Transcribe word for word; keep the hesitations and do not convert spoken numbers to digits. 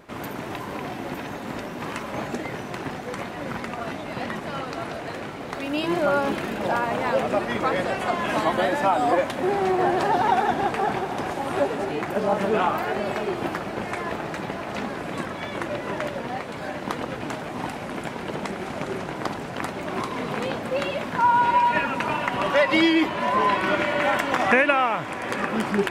We need to, uh, yeah, Ready! Taylor!